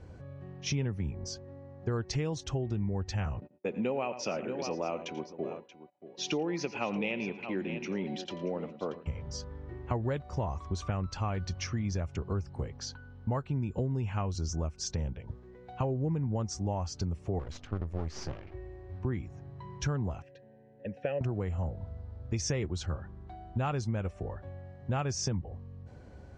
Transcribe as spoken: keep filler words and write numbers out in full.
She intervenes. There are tales told in Moortown that no outsider is allowed to record. Stories of how Nanny appeared in dreams to warn of hurricanes. How red cloth was found tied to trees after earthquakes, marking the only houses left standing. How a woman once lost in the forest heard a voice say, "Breathe, turn left," and found her way home. They say it was her. Not as metaphor, not as symbol,